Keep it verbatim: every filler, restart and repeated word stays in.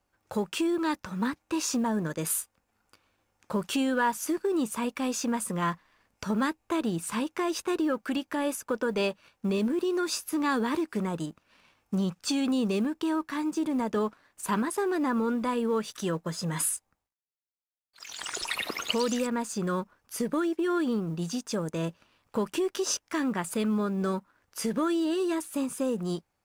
呼吸が止まってしまうのです。呼吸はすぐに再開しますが、止まったり再開したりを繰り返すことで眠りの質が悪くなり、日中に眠気を感じるなど様々な問題を引き起こします。郡山市の坪井病院理事長で呼吸器疾患が専門の坪井英康先生に